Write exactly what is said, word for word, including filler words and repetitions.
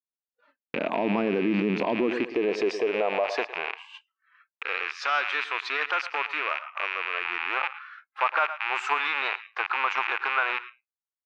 E, Almanya'da bildiğimiz Adolf Hitler'in seslerinden bahsetmiyoruz. E, sadece Società Sportiva anlamına geliyor. Fakat Mussolini takımla çok yakından